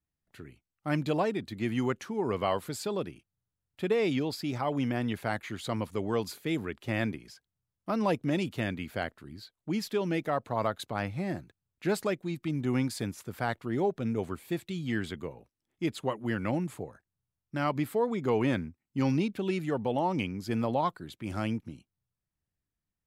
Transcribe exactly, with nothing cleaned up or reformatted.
I'm delighted to give you a tour of our facility. Today you'll see how we manufacture some of the world's favorite candies. Unlike many candy factories, we still make our products by hand, just like we've been doing since the factory opened over fifty years ago. It's what we're known for. Now, before we go in, you'll need to leave your belongings in the lockers behind me.